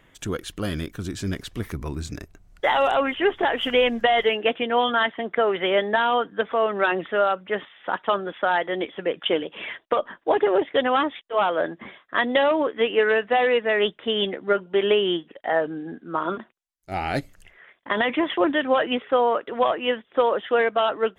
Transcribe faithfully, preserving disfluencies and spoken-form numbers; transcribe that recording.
to explain it, because it's inexplicable, isn't it? I was just actually in bed and getting all nice and cosy, and now the phone rang, so I've just sat on the side and it's a bit chilly. But what I was going to ask you, Alan, I know that you're a very, very keen rugby league um, man. Aye. And I just wondered what you thought, what your thoughts were about rugby